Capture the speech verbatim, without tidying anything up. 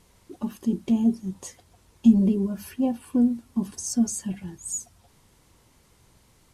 of the desert, and they were fearful of sorcerers.